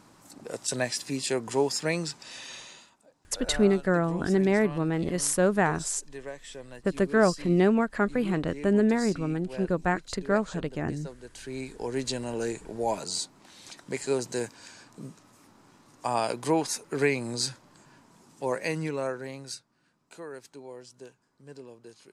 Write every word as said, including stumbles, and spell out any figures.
That's the next feature, growth rings. Between a girl and a married woman is so vast that the girl can no more comprehend it than the married woman can go back to girlhood again. The tree originally was, because the uh, growth rings or annular rings curve towards the middle of the tree.